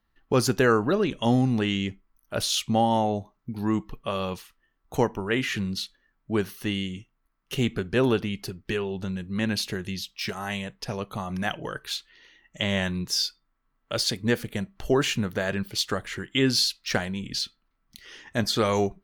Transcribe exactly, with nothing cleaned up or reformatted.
was that there are really only a small group of corporations with the capability to build and administer these giant telecom networks. And a significant portion of that infrastructure is Chinese. And so